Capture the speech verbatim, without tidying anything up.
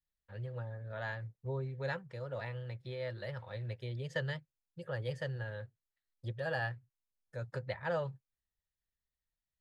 À, nhưng mà gọi là vui vui lắm, kiểu đồ ăn này kia, lễ hội này kia, Giáng sinh ấy, nhất là Giáng sinh là dịp đó là cực, cực đã luôn.